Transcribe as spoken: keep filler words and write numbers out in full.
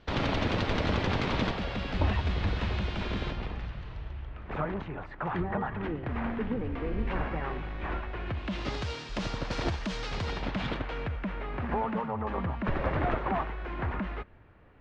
Sergeant Shields, come on, Round come on. Three, beginning ring countdown. Oh, no, no, no, no, no. Another squad!